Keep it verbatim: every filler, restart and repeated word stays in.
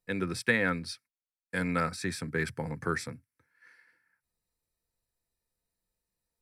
into the stands and uh, see some baseball in person.